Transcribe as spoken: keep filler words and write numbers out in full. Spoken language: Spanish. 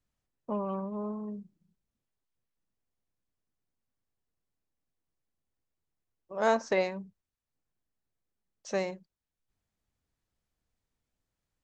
Oh. Ah, sí, sí.